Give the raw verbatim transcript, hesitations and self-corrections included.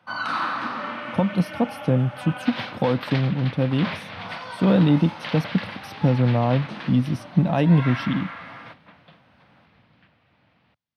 Kommt es trotzdem zu Zugkreuzungen unterwegs, so erledigt das Betriebspersonal dieses in Eigenregie.